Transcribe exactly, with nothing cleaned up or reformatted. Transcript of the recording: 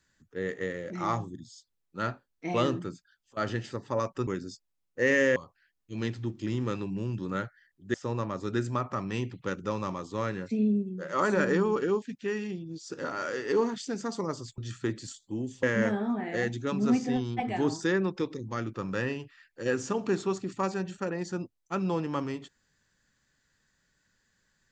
é, é, É, árvores, né? é, Plantas, a gente precisa falar tantas coisas. O aumento do clima no mundo, né? Destruição na Amazônia, desmatamento, perdão, na Amazônia. sim, É, olha, eu, sim. eu fiquei. Eu acho sensacional essas coisas de feito estufa. Não, É, é digamos muito assim, legal. você no teu trabalho também, é, são pessoas que fazem a diferença anonimamente